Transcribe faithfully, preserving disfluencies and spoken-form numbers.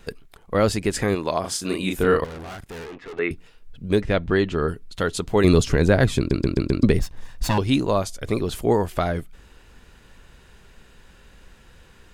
or else it gets kind of lost in the ether or locked there until they make that bridge or start supporting those transactions in, in, in base. So he lost, I think it was four or five